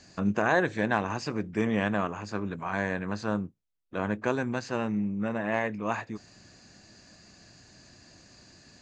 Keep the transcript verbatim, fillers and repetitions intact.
انت عارف يعني على حسب الدنيا يعني، على حسب اللي معايا يعني. مثلا لو هنتكلم مثلا ان انا قاعد لوحدي